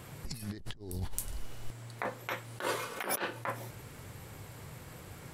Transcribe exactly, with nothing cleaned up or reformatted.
in the tool.